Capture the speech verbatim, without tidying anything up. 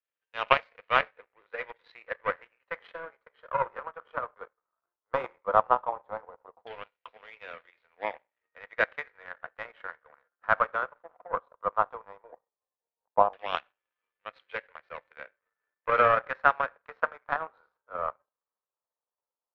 Now, if I, if I was able to see Edward, hey, you take a shower, you take a shower. Oh, yeah, I'm going to take a shower. Good. Maybe, but I'm not going to anyway for a chlorine uh, reason alone. And if you got kids in there, I dang sure ain't going in. Have I done it before? Of course, but I'm not doing it anymore. Bottom line. I'm not subjecting myself to that. But uh, guess how much? Guess how many pounds is uh,